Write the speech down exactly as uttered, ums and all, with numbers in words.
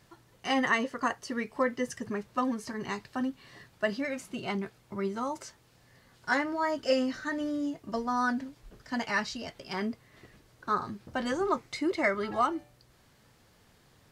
And I forgot to record this because my phone was starting to act funny. But here is the end result. I'm like a honey blonde, kind of ashy at the end. Um, but it doesn't look too terribly blonde.